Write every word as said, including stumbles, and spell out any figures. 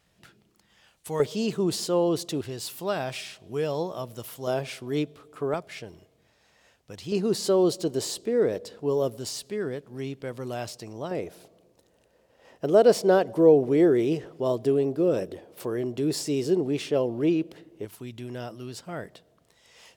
For he who sows to his flesh will of the flesh reap corruption, but he who sows to the Spirit will of the Spirit reap everlasting life. And let us not grow weary while doing good, for in due season we shall reap if we do not lose heart.